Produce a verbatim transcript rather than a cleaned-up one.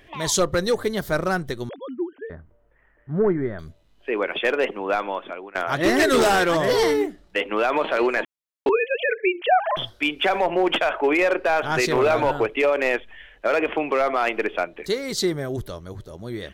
Me sorprendió Eugenia Ferrante como... Muy bien. Sí, bueno, ayer desnudamos algunas... ¿A quién desnudaron? ¿Eh? Desnudamos algunas... Pinchamos muchas cubiertas, ah, desnudamos sí, bueno, cuestiones. La verdad que fue un programa interesante. Sí, sí, me gustó, me gustó, muy bien.